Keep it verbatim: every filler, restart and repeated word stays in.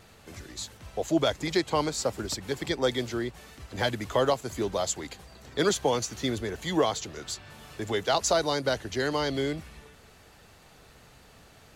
Injuries, while fullback D J Thomas suffered a significant leg injury and had to be carted off the field last week. In response, the team has made a few roster moves. They've waived outside linebacker Jeremiah Moon